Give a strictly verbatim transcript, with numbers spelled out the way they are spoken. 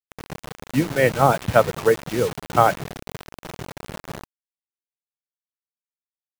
You may not have a great deal of time.